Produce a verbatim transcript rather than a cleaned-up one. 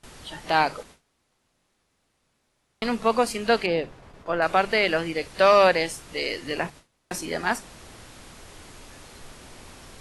ya está. Un poco siento que por la parte de los directores, de, de las y demás,